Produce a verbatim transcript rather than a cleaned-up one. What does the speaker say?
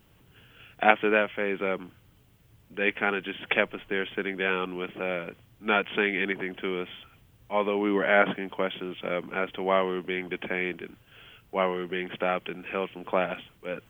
after that phase, um, they kind of just kept us there sitting down with uh, not saying anything to us, although we were asking questions um, as to why we were being detained and why we were being stopped and held from class. But